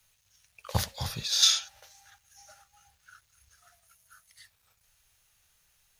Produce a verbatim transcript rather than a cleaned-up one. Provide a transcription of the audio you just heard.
of office.